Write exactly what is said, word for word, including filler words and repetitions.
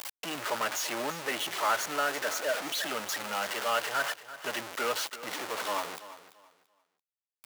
Die Information, welche Phasenlage das R Y-Signal gerade hat, wird im Burst mit übertragen.